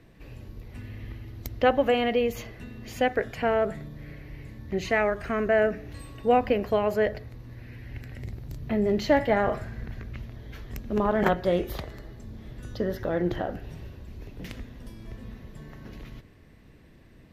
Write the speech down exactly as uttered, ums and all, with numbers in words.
Double vanities, separate tub and shower combo, walk-in closet, and then check out the modern updates to this garden tub.